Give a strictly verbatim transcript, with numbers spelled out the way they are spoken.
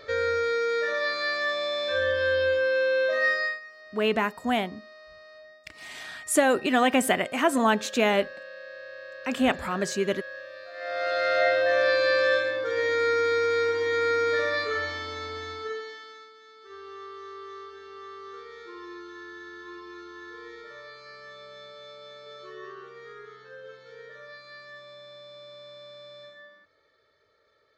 way back when. So, you know, like I said, it hasn't launched yet. I can't promise you that it